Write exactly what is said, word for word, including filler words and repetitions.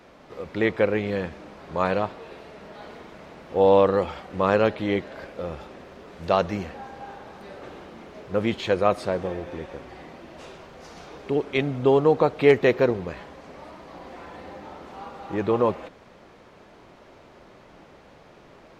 Play कर रही हैं माहिरा, और माहिरा की एक दादी है नवीद शहजाद साहिबा, वो प्ले कर रही हैं। तो इन दोनों का केयर टेकर हूं मैं। ये दोनों